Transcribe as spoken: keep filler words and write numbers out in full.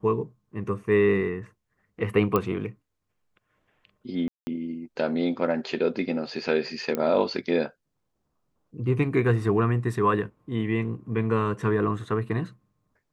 juego, entonces está imposible. Y, y también con Ancelotti, que no se sabe si se va o se queda. Dicen que casi seguramente se vaya y bien venga Xavi Alonso, ¿sabes quién es?